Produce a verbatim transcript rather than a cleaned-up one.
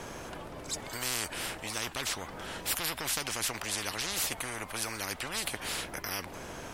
Mais ils n'avaient pas le choix. Ce que je constate de façon plus élargie, c'est que le président de la République a